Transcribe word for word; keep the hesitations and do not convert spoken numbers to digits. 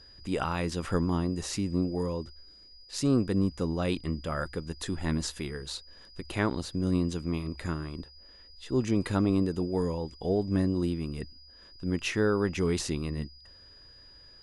the eyes of her mind the seething world, seeing beneath the light and dark of the two hemispheres the countless millions of mankind, children coming into the world, old men leaving it, the mature rejoicing in it.